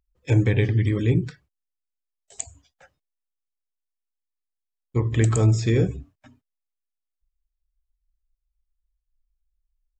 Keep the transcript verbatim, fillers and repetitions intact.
embedded video link. So click on share.